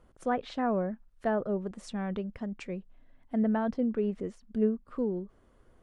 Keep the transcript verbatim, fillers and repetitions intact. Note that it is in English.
A slight shower fell over the surrounding country, and the mountain breezes blew cool.